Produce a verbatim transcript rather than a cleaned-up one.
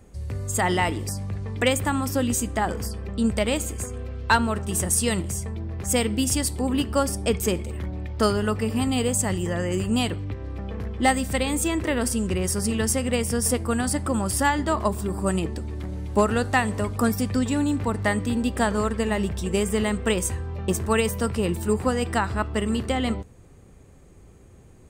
salarios, préstamos solicitados, intereses, amortizaciones, servicios públicos, etcétera. Todo lo que genere salida de dinero. La diferencia entre los ingresos y los egresos se conoce como saldo o flujo neto. Por lo tanto, constituye un importante indicador de la liquidez de la empresa. Es por esto que el flujo de caja permite a la empresa